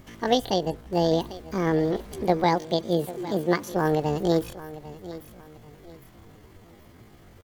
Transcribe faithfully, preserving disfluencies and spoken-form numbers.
Obviously, the the um the welt bit is is much longer than it needs.